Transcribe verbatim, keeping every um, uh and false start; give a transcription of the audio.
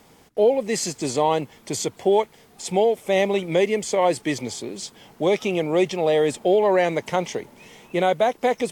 All of this is designed to support small family, medium-sized businesses working in regional areas all around the country. You know, backpackers